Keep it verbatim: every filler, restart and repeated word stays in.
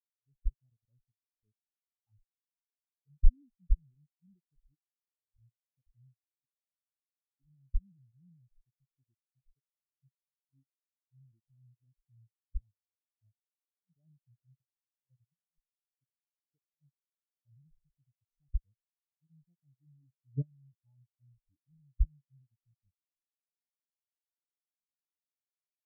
despre care vreau să vorbesc astăzi. În primul și în primul rând, unde să fiu săptămâni. Un album din o mie nouă sute șaptezeci și șapte și american Jackson Browne. Browne se încearcă să se în o mie nouă sute șaptezeci și șapte a lansat albumul Running on Empty, un album care de fapt